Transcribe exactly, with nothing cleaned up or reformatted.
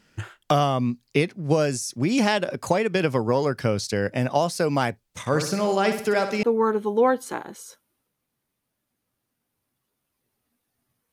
Um, it was, we had a, quite a bit of a roller coaster, and also my personal life throughout the... The word of the Lord says.